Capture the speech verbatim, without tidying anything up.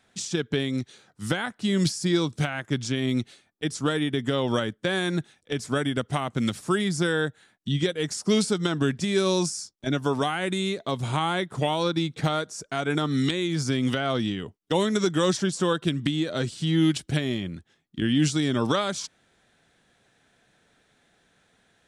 shipping, vacuum sealed packaging. It's ready to go right then. It's ready to pop in the freezer. You get exclusive member deals and a variety of high quality cuts at an amazing value. Going to the grocery store can be a huge pain. You're usually in a rush.